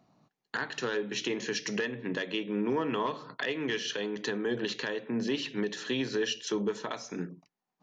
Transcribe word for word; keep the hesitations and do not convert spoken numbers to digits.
Aktuell bestehen für Studenten dagegen nur noch eingeschränkte Möglichkeiten, sich mit Friesisch zu befassen.